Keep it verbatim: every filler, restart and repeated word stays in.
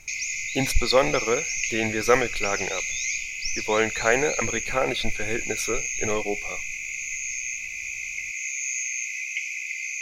Insbesondere lehnen wir Sammelklagen ab. Wir wollen keine amerikanischen Verhältnisse in Europa.